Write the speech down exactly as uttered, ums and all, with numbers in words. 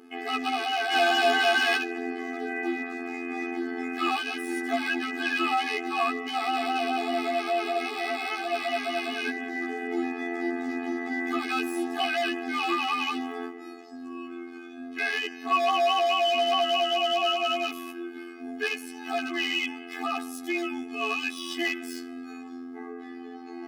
This Halloween costume was shit.